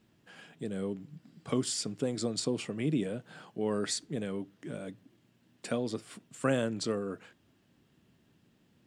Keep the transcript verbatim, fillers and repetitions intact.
you know, posts some things on social media, or, you know, uh, tells a f- friends or